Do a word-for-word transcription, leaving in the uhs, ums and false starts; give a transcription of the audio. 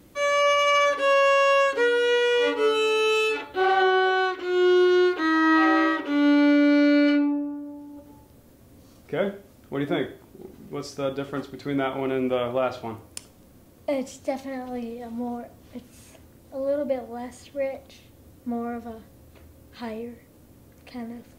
Okay, what do you think? What's the difference between that one and the last one? It's definitely a more, it's a little bit less rich, more of a higher kind of